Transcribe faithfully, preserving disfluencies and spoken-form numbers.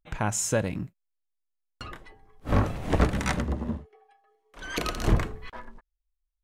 bypass setting.